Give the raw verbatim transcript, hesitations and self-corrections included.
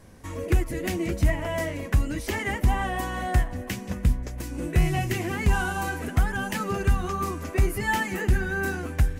Götürünecek bunu şerefe, beledi hayat aranı vurup bizi ayırıp